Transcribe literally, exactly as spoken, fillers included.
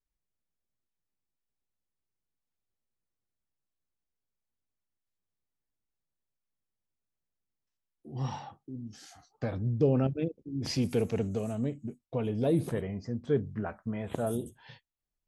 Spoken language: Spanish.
Uf, perdóname, sí, pero perdóname, ¿cuál es la diferencia entre black metal?